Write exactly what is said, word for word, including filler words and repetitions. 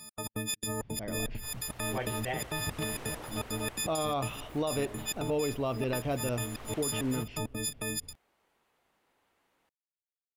entire life. Why'd you stay? Uh, love it. I've always loved it. I've had the fortune of